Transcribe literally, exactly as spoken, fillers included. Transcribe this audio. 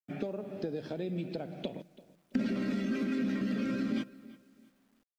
Te dejaré mi tractor.